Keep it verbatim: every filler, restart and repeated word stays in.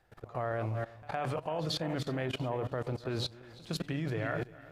the car and have all the same information, all their preferences, just be there.